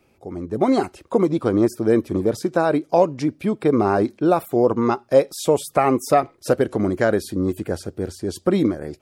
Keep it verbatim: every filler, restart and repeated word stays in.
come indemoniati. Come dico ai miei studenti universitari, oggi più che mai la forma è sostanza. Saper comunicare significa sapersi esprimere.